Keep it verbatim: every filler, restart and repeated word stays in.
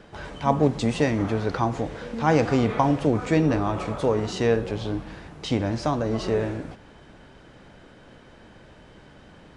它不局限于就是康复，它也可以帮助军人啊去做一些就是体能上的一些。